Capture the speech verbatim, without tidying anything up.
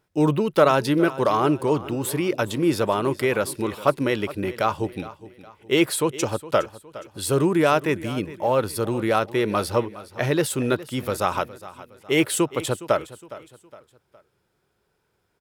اردو تراجم قرآن کو دوسری عجمی زبانوں کے رسم الخط میں لکھنے کا حکم۔ ایک سو چوہتر، ضروریات دین اور ضروریات مذہب اہل سنت کی وضاحت۔ ایک سو پچھتر